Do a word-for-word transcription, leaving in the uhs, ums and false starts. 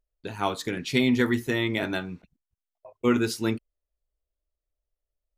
how it's going to change everything, and then I'll go to this link